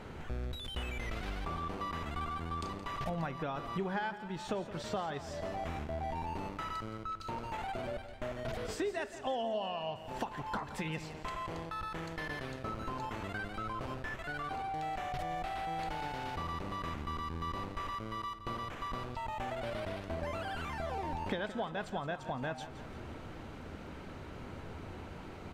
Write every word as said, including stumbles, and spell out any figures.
Oh my god, you have to be so precise. See, that's... Oh, fucking cocktease. Okay, that's one, that's one, that's one, that's...